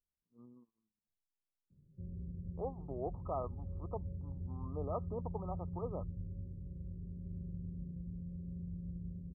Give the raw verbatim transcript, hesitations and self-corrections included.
Hum. Ô, louco, cara. Fruta, melhor tempo pra combinar essas coisas.